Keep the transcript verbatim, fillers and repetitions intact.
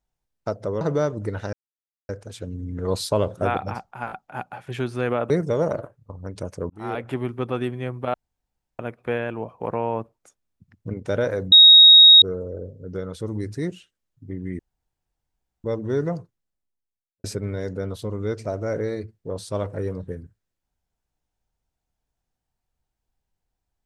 حتى بروح بقى بجناحات عشان يوصلك لا، عادي ه- مثلا. ه- ه- هقفشه ازاي بقى ده؟ ايه ده بقى هو انت هتربيه؟ هجيب البيضة دي منين بقى؟ لك بال وحوارات. انت راقب آه، ديناصور بيطير بيبيض بقى البيضة، بس ان الديناصور اللي يطلع ده ايه يوصلك اي مكان.